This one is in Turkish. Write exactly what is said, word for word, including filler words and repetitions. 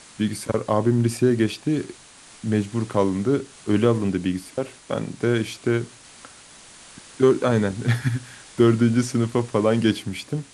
Bilgisayar abim liseye geçti. Mecbur kalındı. Öyle alındı bilgisayar. Ben de işte dör- aynen dördüncü sınıfa falan geçmiştim.